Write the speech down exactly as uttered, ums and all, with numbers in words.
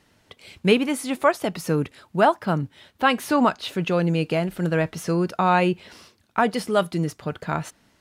Maybe this is your first episode. Welcome. Thanks so much for joining me again for another episode. I I just love doing this podcast.